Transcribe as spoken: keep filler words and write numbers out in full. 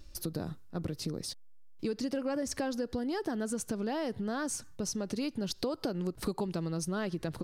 туда обратилась. И вот ретроградность каждой планеты, она заставляет нас посмотреть на что-то, ну, вот в каком там она знаке, там, в